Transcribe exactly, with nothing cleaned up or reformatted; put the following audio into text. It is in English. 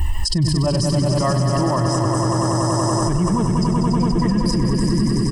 To let us through the dark doors, but he wouldn't.